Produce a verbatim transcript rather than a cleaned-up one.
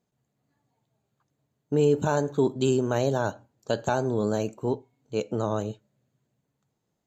มีความสุขดีไหมล่ะ กับการอยู่ในคุก เด็กน้อย